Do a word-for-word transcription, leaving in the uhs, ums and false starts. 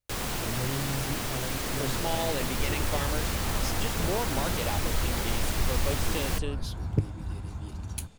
For small and beginning farmers, just more market opportunities for folks to, to